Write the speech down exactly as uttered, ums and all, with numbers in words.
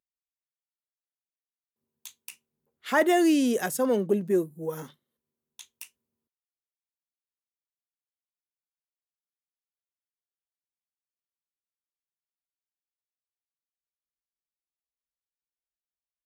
Hadari a saman gulbin ruwa.